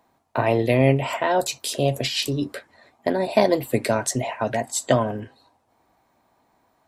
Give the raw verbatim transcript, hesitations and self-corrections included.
I learned how to care for sheep, and I haven't forgotten how that's done.